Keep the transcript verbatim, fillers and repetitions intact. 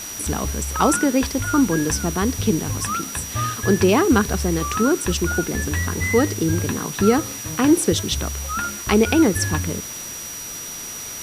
Laufes, ausgerichtet vom Bundesverband Kinderhospiz. Und der macht auf seiner Tour zwischen Koblenz und Frankfurt, eben genau hier, einen Zwischenstopp. Eine Engelsfackel.